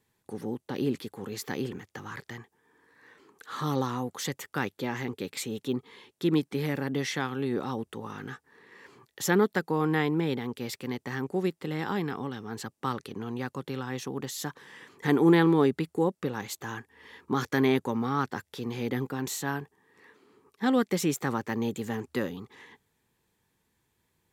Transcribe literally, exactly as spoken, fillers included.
liikkuvuutta ilkikurista ilmettä varten. Halaukset, kaikkea hän keksiikin, kimitti herra de Charlie autuaana. Sanottakoon näin meidän kesken, että hän kuvittelee aina olevansa palkinnon jakotilaisuudessa. Hän unelmoi pikkuoppilaistaan, mahtaneeko maatakin heidän kanssaan. Haluatte siis tavata neiti Vinteuilin.